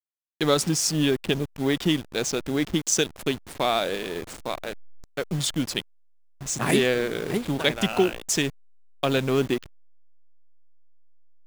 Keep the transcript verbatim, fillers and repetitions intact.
Jeg vil også lige sige, Kenneth, du er ikke helt, altså, du er ikke helt selv fri fra, øh, fra at, at udskyde ting. Altså, nej, det, øh, nej, du er nej, rigtig nej, god nej. til at lade noget ligge.